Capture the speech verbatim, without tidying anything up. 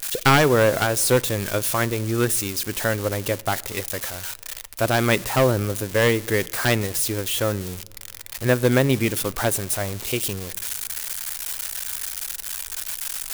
I were as certain of finding Ulysses returned when I get back to Ithaca, that I might tell him of the very great kindness you have shown me, and of the many beautiful presents I am taking with